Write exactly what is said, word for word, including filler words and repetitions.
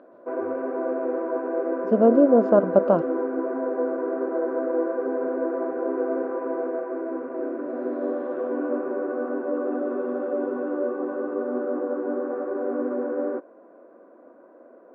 Заводи Назар Батар.